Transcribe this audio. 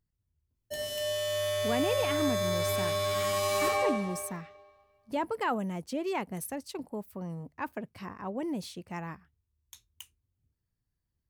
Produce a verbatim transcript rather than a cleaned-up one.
Wane ne Ahmad Musa? Ahmad Musa ya buga wa Najeriya gasar cin kofin Afirka a wannan shekara.